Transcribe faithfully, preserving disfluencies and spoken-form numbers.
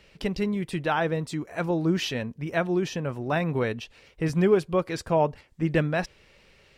continue to dive into evolution, the evolution of language. His newest book is called The Domestic